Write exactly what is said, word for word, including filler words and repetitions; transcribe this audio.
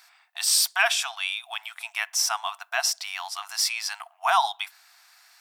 especially when you can get some of the best deals of the season well before